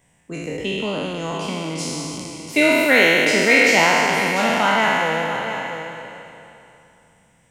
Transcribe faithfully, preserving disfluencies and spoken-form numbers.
with the people in your community. Feel free to reach out if you want to find out more.